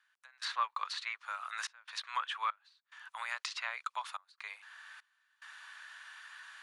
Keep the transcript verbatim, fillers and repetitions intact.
Then the slope got steeper and the surface much worse, and we had to take off our ski.